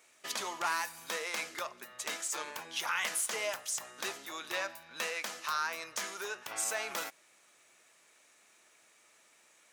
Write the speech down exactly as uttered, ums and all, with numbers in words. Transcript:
Lift your right leg up and take some giant steps. Lift your left leg high and do the same.